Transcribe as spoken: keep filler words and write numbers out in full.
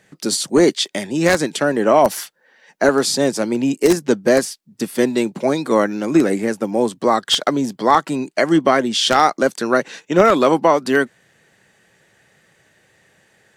the switch, and he hasn't turned it off ever since. I mean, he is the best defending point guard in the league. Like, he has the most block. Sh- I mean, he's blocking everybody's shot left and right. You know what I love about Derek?